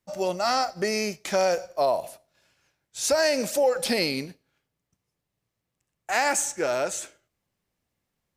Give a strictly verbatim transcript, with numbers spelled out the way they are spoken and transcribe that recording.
will not be cut off. Saying fourteen asks us